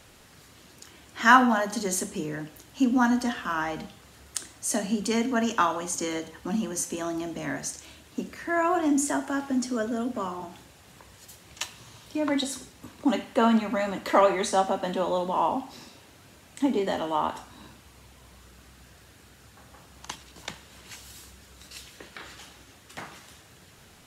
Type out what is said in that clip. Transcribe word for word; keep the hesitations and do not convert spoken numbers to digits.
Hal wanted to disappear. He wanted to hide. So he did what he always did when he was feeling embarrassed. He curled himself up into a little ball. Do you ever just want to go in your room and curl yourself up into a little ball? I do that a lot.